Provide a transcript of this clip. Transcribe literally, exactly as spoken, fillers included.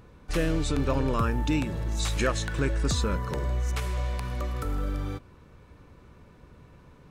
Sales and online deals. Just click the circle.